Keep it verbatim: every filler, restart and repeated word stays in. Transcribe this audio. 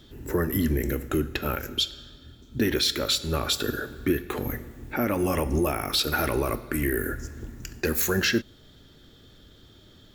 For an evening of good times. They discussed Nostr, Bitcoin, had a lot of laughs and had a lot of beer. Their friendship